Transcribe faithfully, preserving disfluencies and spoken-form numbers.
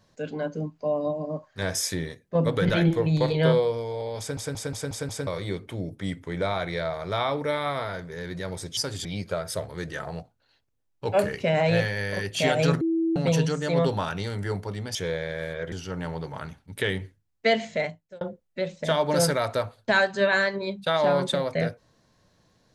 tornato un po', Eh sì, un po' vabbè dai, por- bellino. porto sen- sen- sen- sen- sen- sen- no, io, tu, Pippo, Ilaria, Laura, e vediamo se c'è salita, insomma, vediamo. Ok, Ok, eh, ok, ci aggiorniamo, ci aggiorniamo benissimo. domani, io invio un po' di messaggi, ci aggiorniamo domani, ok? Perfetto, Ciao, buona perfetto. serata. Ciao Giovanni, ciao Ciao, anche a ciao a te. te.